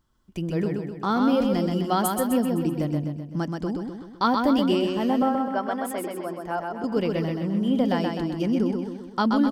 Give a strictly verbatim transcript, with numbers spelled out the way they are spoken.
ತಿಂಗಳು ಆಮೇರ್‌ನಲ್ಲಿ ವಾಸ್ತವ್ಯ ಹೂಡಿದ್ದನು ಮತ್ತು ಆತನಿಗೆ ಹಲವಾರು ಗಮನ ಸೆಳೆಯುವಂಥ ಉಡುಗೊರೆಗಳನ್ನು ನೀಡಲಾಯಿತು ಎಂದು ಅಬುಲ್